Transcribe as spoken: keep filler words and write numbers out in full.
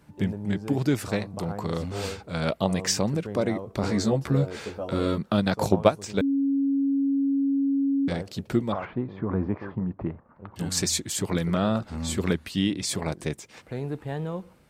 Mais, mais pour de vrai, donc euh, euh, Alexander, par, par exemple, euh, un acrobate là, euh, qui peut marcher sur les extrémités. Donc c'est sur les mains, sur les pieds et sur la tête.